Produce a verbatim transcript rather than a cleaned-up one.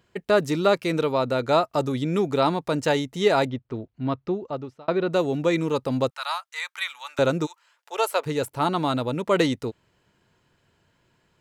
ಹೆಬ್ಬೆಟ್ಟ ಜಿಲ್ಲಾ ಕೇಂದ್ರವಾದಾಗ ಅದು ಇನ್ನೂ ಗ್ರಾಮ ಪಂಚಾಯಿತಿಯೇ ಆಗಿತ್ತು ಮತ್ತು ಅದು ಸಾವಿರದ ಒಂಬೈನೂರ ತೊಂಬತ್ತರ ಏಪ್ರಿಲ್ ಒಂದರಂದು ಪುರಸಭೆಯ ಸ್ಥಾನಮಾನವನ್ನು ಪಡೆಯಿತು.